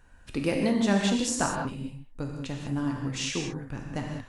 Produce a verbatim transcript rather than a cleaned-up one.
to get an injunction to stop me. Both Jeff and I were sure about that.